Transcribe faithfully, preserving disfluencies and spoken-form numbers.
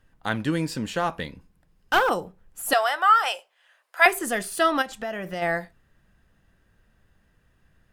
I'm doing some shopping. Oh, so am I. Prices are so much better there.